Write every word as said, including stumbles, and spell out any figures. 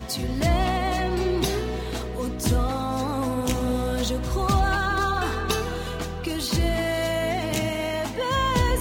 Tu l'aimes autant, je crois que j'ai